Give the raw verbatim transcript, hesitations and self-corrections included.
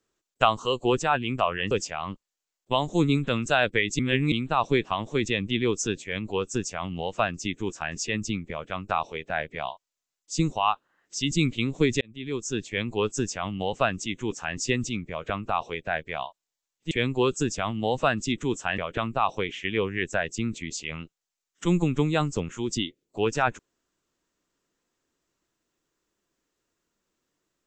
党和国家领导人贺强、王沪宁等在北京人民大会堂会见第六次全国自强模范暨助残先进表彰大会代表。新华，习近平会见第六次全国自强模范暨助残先进表彰大会代表。全国自强模范暨助残表彰大会十六日在京举行。中共中央总书记、国家主